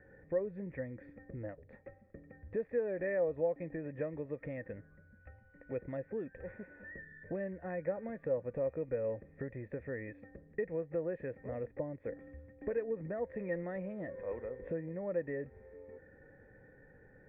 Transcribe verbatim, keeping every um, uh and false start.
Frozen drinks melt. Just the other day I was walking through the jungles of Canton with my flute when I got myself a Taco Bell Fruitista Freeze. It was delicious, not a sponsor, but it was melting in my hand. Oh, no. So you know what I did?